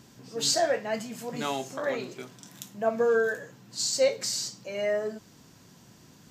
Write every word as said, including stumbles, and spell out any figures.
Number seven, nineteen forty-three. No, part one and two. Number six is